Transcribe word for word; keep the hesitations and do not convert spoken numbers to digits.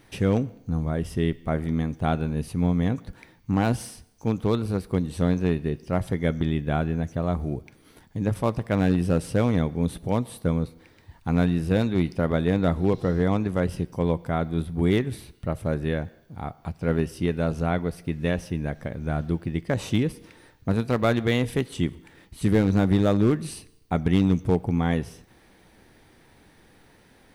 chão, não vai ser pavimentada nesse momento, mas com todas as condições de, de trafegabilidade naquela rua. Ainda falta canalização em alguns pontos, estamos analisando e trabalhando a rua para ver onde vai ser colocado os bueiros para fazer a, a, a travessia das águas que descem da, da Duque de Caxias, mas é um trabalho bem efetivo. Estivemos na Vila Lourdes, abrindo um pouco mais